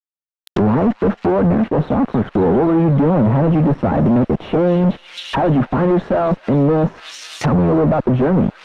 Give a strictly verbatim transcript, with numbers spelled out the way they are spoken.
Life before Nashville Soccer School. What were you doing? How did you decide to make a change? How did you find yourself in this? Tell me a little about the journey.